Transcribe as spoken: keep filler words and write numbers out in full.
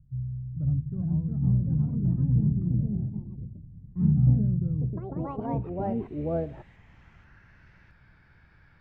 But I'm sure all of you are. What, what, what?